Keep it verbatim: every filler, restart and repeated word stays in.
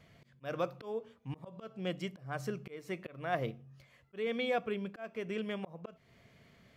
मेरे भक्तों, मोहब्बत में जीत हासिल कैसे करना है। प्रेमी या प्रेमिका के दिल में मोहब्बत